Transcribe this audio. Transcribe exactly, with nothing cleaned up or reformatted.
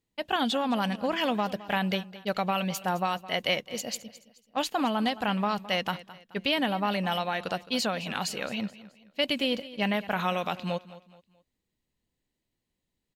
Nebra on suomalainen urheiluvaatebrändi, joka valmistaa vaatteet eettisesti. Ostamalla Nebran vaatteita jo pienellä valinnalla vaikutat isoihin asioihin. Fetidid ja Nebra haluavat muut.